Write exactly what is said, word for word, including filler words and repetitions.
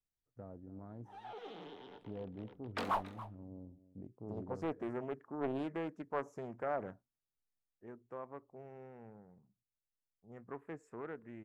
estádio, mas que é bem corrido, né? Um, bem Sim, com corrido. certeza, é muito corrida e tipo assim, cara, eu tava com minha professora de